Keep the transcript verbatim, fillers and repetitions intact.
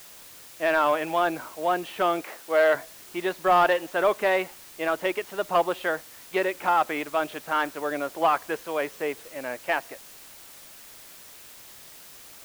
you know, in one, one chunk where he just brought it and said, okay, you know, take it to the publisher, get it copied a bunch of times, and we're going to lock this away safe in a casket.